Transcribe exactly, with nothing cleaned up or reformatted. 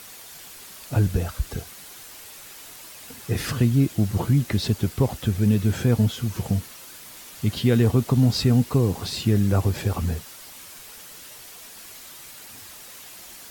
Alberte, effrayée au bruit que cette porte venait de faire en s'ouvrant, et qui allait recommencer encore si elle la refermait.